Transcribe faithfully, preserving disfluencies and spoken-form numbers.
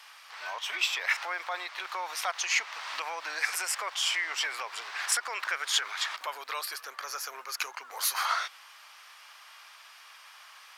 No oczywiście. Powiem pani, tylko wystarczy siup do wody, zeskoczyć i już jest dobrze. Sekundkę wytrzymać. Paweł Drozd, jestem prezesem Lubelskiego Klubu Morsów.